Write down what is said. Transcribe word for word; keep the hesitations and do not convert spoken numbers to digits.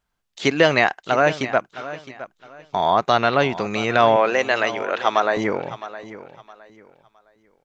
คิดเรื่องเนี้ยเราก็คิดแบบอ๋อตอนนั้นเราอยู่ตรงนี้เราเล่นอะไรอยู่เราทำอะไรอยู่